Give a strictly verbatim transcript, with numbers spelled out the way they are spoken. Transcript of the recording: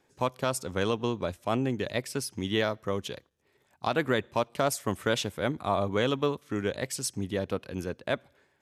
Podcast available by funding the Access Media project. Other great podcasts from Fresh F M are available through the access media dot n z app